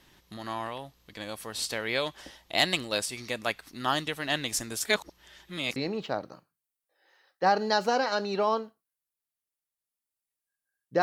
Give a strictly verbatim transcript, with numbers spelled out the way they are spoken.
Monaro. We're gonna go for stereo. Ending list. You can get like nine different endings in this. می‌کردم. در نظر امیران